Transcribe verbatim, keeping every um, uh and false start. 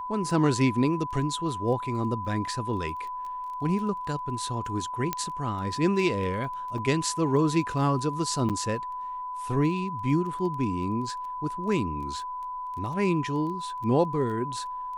One summer's evening the prince was walking on the banks of a lake, when he looked up and saw to his great surprise, in the air, against the rosy clouds of the sunset, three beautiful beings with wings, not angels nor birds,